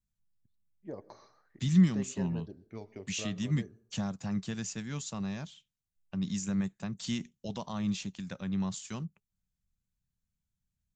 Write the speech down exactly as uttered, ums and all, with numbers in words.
Yok. Hiç Bilmiyor denk musun onu? gelmedim. Yok yok, Bir şey değil mi? Brangoni. Kertenkele seviyorsan eğer hani izlemekten ki o da aynı şekilde animasyon.